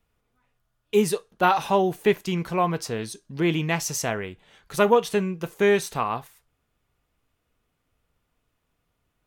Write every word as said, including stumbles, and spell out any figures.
is that whole fifteen kilometres really necessary? Because I watched in the first half.